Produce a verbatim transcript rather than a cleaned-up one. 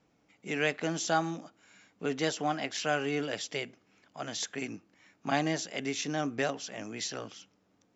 it reckons some will just want extra real estate on a screen minus additional bells and whistles